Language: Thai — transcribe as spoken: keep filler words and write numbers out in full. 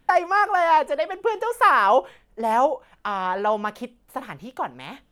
ใจมากเลยอ่ะจะได้เป็นเพื่อนเจ้าสาวแล้วอ่าเรามาคิดสถานที่ก่อนไหม